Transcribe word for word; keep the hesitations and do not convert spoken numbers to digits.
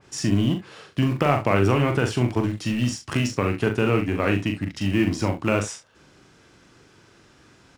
décennies. D'une part, par les orientations productivistes prises par le catalogue des variétés cultivées mis en place